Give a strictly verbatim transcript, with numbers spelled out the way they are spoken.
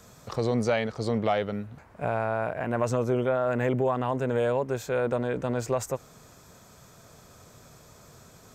Gezond zijn, gezond blijven. Uh, en er was natuurlijk een heleboel aan de hand in de wereld, dus uh, dan, dan is het lastig.